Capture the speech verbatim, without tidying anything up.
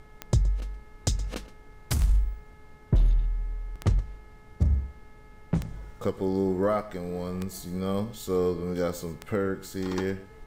Couple little rocking ones, you know. So then we got some perks here.